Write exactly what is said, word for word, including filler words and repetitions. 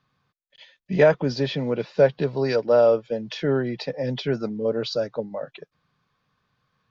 The acquisition would effectively allow Venturi to enter the motorcycle market.